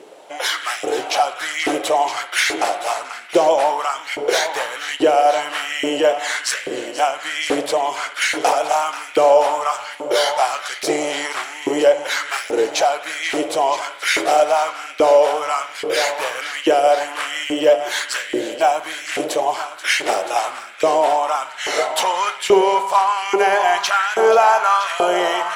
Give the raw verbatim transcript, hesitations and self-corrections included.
چشم تا الان دارم دل گرمی زینبی تا الان دارم وقتی روی مرکبی تا الان دارم دل گرمی زینبی تا الان دارم تو توفان کربلایی